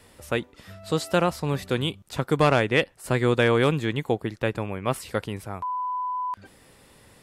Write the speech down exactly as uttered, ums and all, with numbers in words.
さい。そしたらその人に着払いで作業代をよんじゅうにこ送りたいと思います。ヒカキンさん。